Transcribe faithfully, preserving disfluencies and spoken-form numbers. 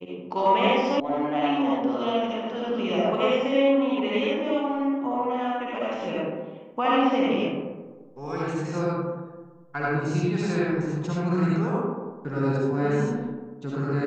Eh, ¿comes un alimento durante el resto de tu vida? Puede ser un ingrediente o, un- o una preparación. ¿Cuál sería? Oye, es que eso al principio se, se escucha muy rico, pero después yo creo que